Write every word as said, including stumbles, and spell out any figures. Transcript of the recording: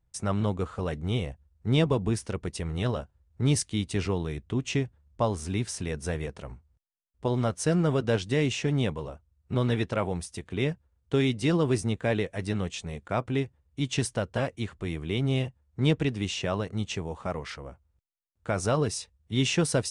намного холоднее, небо быстро потемнело, низкие тяжелые тучи ползли вслед за ветром. Полноценного дождя еще не было, но на ветровом стекле то и дело возникали одиночные капли, и частота их появления не предвещала ничего хорошего. Казалось, еще совсем